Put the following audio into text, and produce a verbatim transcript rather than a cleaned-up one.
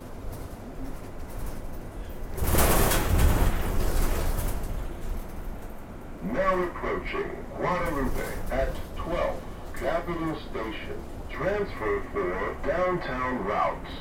Now approaching Guadalupe at twelve, Capital Station. Transfer for downtown routes.